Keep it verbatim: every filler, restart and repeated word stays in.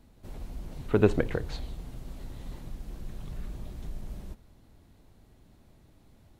for this matrix.